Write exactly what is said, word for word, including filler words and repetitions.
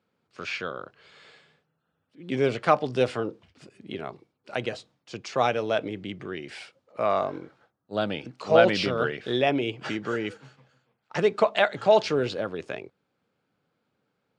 for sure. There's a couple different, you know, I guess to try to let me be brief. Um, let me, culture, let me be brief. Let me be brief. I think cu- culture is everything.